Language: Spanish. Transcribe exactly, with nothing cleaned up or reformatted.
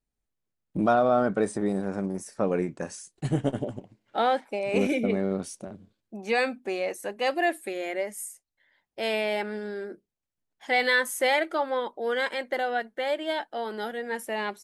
Va, va, me parece bien, esas son mis favoritas. Ok, Me gusta, me gusta. yo empiezo. ¿Qué prefieres? Em, ¿renacer como una enterobacteria o no renacer en